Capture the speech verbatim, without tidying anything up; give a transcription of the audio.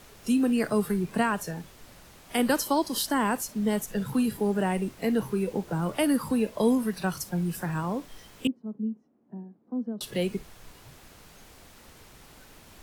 die manier over je praten. En dat valt of staat met een goede voorbereiding en een goede opbouw en een goede overdracht van je verhaal. Iets wat niet uh, vanzelfsprekend